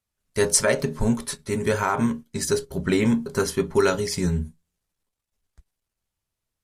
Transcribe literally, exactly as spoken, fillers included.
Der zweite Punkt, den wir haben, ist das Problem, dass wir polarisieren.